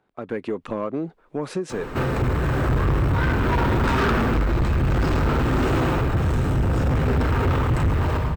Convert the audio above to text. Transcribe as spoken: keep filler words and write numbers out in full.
I beg your pardon? What is it?